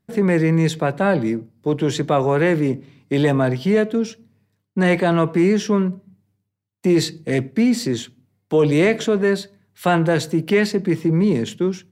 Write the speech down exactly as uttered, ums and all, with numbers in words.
καθημερινή σπατάλη που τους υπαγορεύει η λαιμαργία τους να ικανοποιήσουν τις επίσης πολυέξοδες φανταστικές επιθυμίες τους